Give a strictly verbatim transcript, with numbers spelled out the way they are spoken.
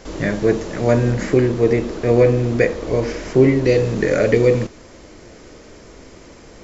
yeah, but one full potato uh, one bag of full then the other one